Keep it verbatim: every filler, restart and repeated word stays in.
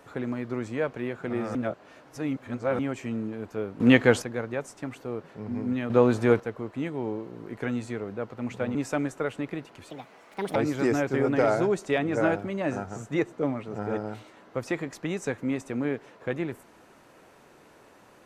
Приехали мои друзья, приехали из меня. Они очень, это, мне кажется, гордятся тем, что угу. мне удалось сделать такую книгу, экранизировать, да, потому что они не самые страшные критики всегда. Потому что они же знают ее наизусть, да. и они да. знают меня ага. с детства, можно сказать. Ага. Во всех экспедициях вместе мы ходили в